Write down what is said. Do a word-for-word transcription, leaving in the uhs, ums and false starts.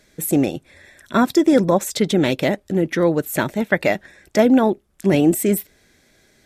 Simi. After their loss to Jamaica and a draw with South Africa, Dave Noel Lean says